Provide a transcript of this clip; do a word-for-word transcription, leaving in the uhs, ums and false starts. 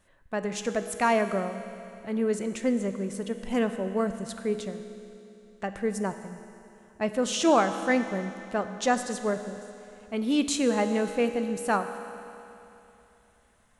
by their Strubetskaya girl, and who is intrinsically such a pitiful, worthless creature. That proves nothing. I feel sure Franklin felt just as worthless, and he too had no faith in himself.